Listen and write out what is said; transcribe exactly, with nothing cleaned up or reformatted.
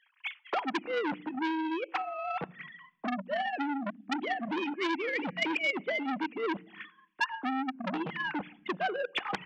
Can't be greedy or anything, because we have developed